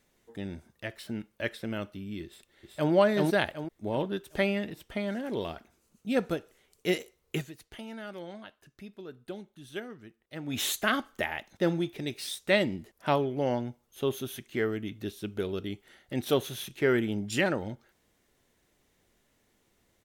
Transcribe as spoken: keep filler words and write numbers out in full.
in X, X amount of years. And why is that? Well, it's paying it's paying out a lot. Yeah, but it, if it's paying out a lot to people that don't deserve it, and we stop that, then we can extend how long Social Security, disability, and Social Security in general